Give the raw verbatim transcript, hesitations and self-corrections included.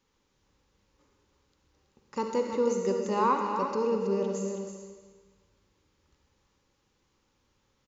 котопес гта который вырос